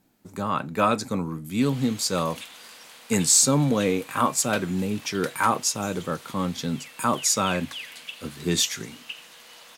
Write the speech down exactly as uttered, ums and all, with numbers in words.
of God. God's going to reveal himself in some way outside of nature, outside of our conscience, outside of history.